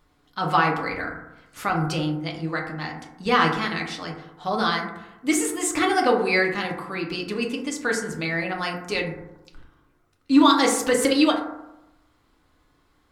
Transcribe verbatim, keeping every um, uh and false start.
a vibrator from Dame that you recommend? Yeah, I can actually. Hold on. This is this is kind of like a weird, kind of creepy. Do we think this person's married? I'm like, dude, you want a specific, you want,